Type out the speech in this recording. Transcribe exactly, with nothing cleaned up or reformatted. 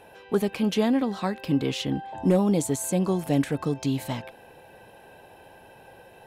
with a congenital heart condition known as a single ventricle defect.